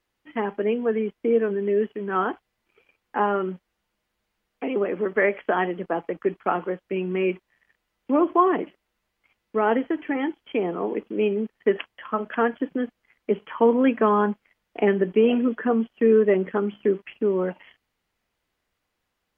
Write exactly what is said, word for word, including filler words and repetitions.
happening, whether you see it on the news or not. Um, anyway, we're very excited about the good progress being made worldwide. Rod is a trance channel, which means his t- consciousness is totally gone, and the being who comes through then comes through pure.